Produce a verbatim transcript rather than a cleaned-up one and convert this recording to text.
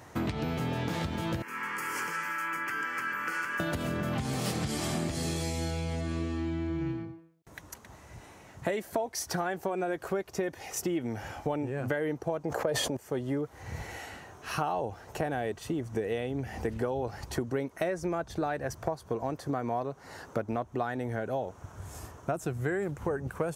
Hey folks, time for another quick tip. Steven, one yeah. very important question for you. How can I achieve the aim, the goal to bring as much light as possible onto my model, but not blinding her at all? That's a very important question.